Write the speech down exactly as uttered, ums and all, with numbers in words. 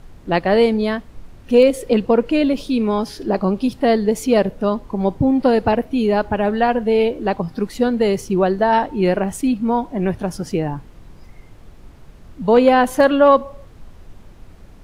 la academia, que es el por qué elegimos la conquista del desierto como punto de partida para hablar de la construcción de desigualdad y de racismo en nuestra sociedad. Voy a hacerlo